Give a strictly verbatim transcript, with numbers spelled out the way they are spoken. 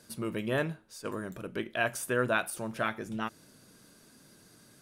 It's moving in, so we're going to put a big X there. That storm track is not